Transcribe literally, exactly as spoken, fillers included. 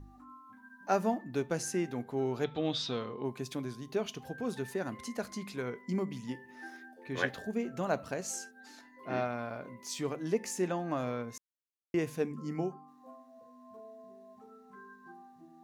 Avant de passer donc aux réponses, heu, aux questions des auditeurs, je te propose de faire un petit article immobilier que j'ai Ouais. trouvé dans la presse, Mmh. heu, sur l'excellent, heu, C F M Immo.